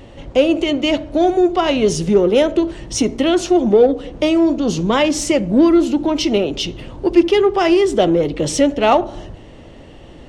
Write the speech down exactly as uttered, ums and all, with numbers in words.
é entender como um país violento se transformou em um dos mais seguros do continente. O pequeno país da América Central